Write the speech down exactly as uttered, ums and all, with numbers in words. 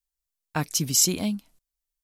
Aktivisering